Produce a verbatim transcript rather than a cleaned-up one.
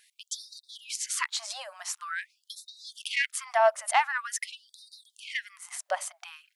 Such as you, Miss Laura. Cats and dogs as ever was good. Heavens this blessed day.